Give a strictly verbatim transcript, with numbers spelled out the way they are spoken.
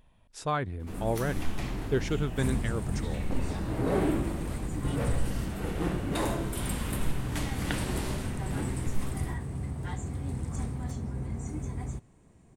Side him already. There should have been an air patrol.